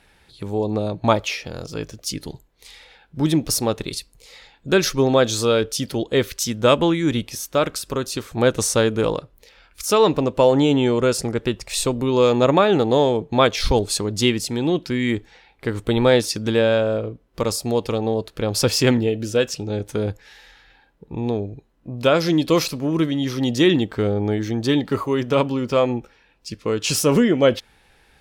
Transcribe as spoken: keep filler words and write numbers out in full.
его на матч за этот титул. Будем посмотреть. Дальше был матч за титул эф ти дабл ю, Рики Старкс против Мэтта Сайдела. В целом, по наполнению рестлинга, опять-таки, все было нормально, но матч шел всего девять минут, и, как вы понимаете, для просмотра, ну, вот прям совсем не обязательно. Это, ну, даже не то, чтобы уровень еженедельника. На еженедельниках у эй дабл ю там, типа, часовые матчи.